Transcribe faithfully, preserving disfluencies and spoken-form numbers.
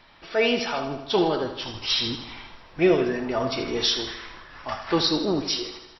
非常重要的主题，没有人了解耶稣啊，都是误解。